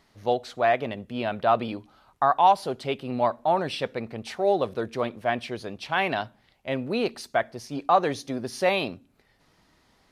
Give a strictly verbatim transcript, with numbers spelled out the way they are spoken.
Volkswagen and B M W are also taking more ownership and control of their joint ventures in China, and we expect to see others do the same.